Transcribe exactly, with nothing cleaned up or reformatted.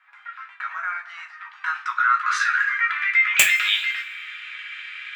Kamarádi, tentokrát asi ne. Četí.